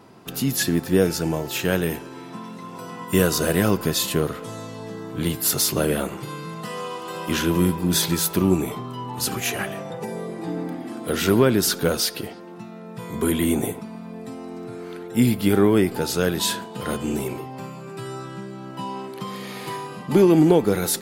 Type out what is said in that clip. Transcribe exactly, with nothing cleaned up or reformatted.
Птицы в ветвях замолчали, и озарял костер лица славян, и живые гусли струны звучали. Оживали сказки, былины, их герои казались родными. Было много рассказов